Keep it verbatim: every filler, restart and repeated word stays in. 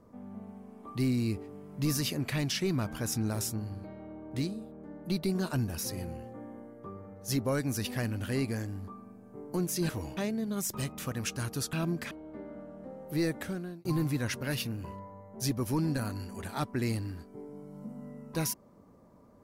Die, die sich in kein Schema pressen lassen. Die, die Dinge anders sehen. Sie beugen sich keinen Regeln. Und sie keinen Respekt vor dem Status haben kann. Wir können ihnen widersprechen, sie bewundern oder ablehnen. Das